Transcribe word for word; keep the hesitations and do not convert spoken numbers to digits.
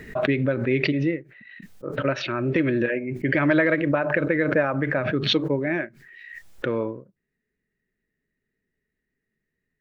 आप भी एक बार देख लीजिए तो थोड़ा शांति मिल जाएगी, क्योंकि हमें लग रहा है कि बात करते करते आप भी काफी उत्सुक हो गए हैं। तो